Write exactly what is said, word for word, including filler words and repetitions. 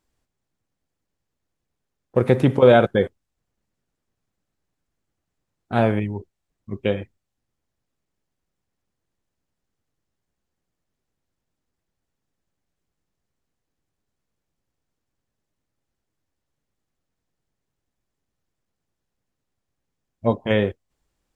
¿Por qué tipo de arte? Ah, de dibujo. Ok. Ok.